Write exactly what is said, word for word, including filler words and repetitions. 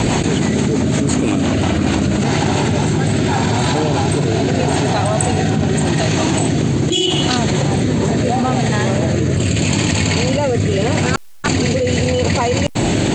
చూసుకున్నాను.